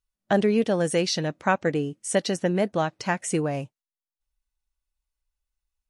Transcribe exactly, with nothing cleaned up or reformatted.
Underutilization of property such as the mid-block taxiway.